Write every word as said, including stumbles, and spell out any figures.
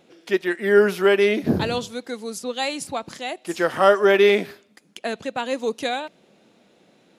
Get your ears ready. Alors je veux que vos oreilles soient prêtes. Get your heart ready. Euh, préparez vos cœurs.